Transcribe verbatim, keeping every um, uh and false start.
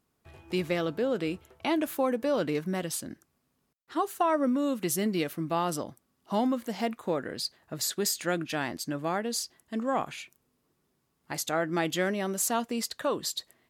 The availability and affordability of medicine. How far removed is India from Basel, home of the headquarters of Swiss drug giants Novartis and Roche? I started my journey on the southeast coast,